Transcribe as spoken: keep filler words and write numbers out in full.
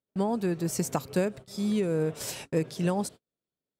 de, de ces startups qui, euh, qui lancent